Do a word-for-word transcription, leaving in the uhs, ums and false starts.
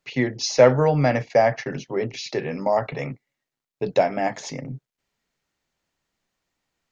appeared several manufacturers were interested in marketing the Dymaxion.